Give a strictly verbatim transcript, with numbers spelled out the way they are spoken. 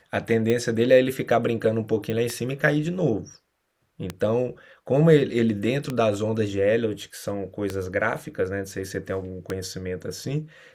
a tendência dele é ele ficar brincando um pouquinho lá em cima e cair de novo. Então, como ele, ele dentro das ondas de Elliott, que são coisas gráficas, né? Não sei se você tem algum conhecimento assim,